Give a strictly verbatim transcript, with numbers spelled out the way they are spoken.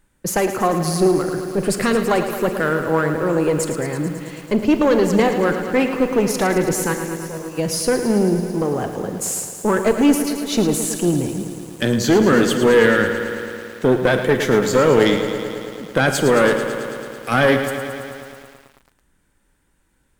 a site called Zoomer, which was kind of like Flickr or an early Instagram. And people in his network very quickly started assigning Zoe a certain malevolence, or at least she was scheming. And Zoomer is where the, that picture of Zoe, that's where I, I